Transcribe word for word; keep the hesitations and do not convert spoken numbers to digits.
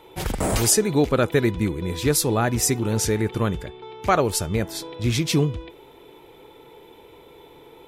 Você ligou para a Telebio Energia Solar e Segurança Eletrônica. Para orçamentos, digite um.